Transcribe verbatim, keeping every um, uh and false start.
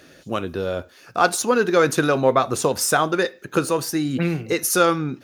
wanted to, I just wanted to go into a little more about the sort of sound of it, because obviously mm. it's um